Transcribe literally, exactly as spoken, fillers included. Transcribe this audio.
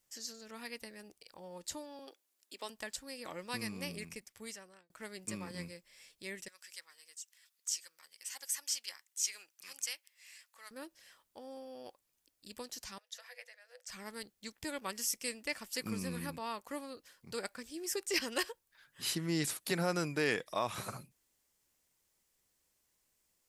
수준으로 하게 되면 어, 총 이번 달 총액이 얼마겠네? 음. 이렇게 보이잖아. 그러면 이제 음. 만약에 예를 들면 그게 만약에 지금 만약에 사백삼십이야. 지금 현재 그러면 어 이번 주 다음 주 하게 되면은 잘하면 육백을 만들 수 있겠는데 갑자기 그런 생각을 음. 해봐. 그러면 너 약간 힘이 솟지 않아? 힘이 솟긴 하는데 아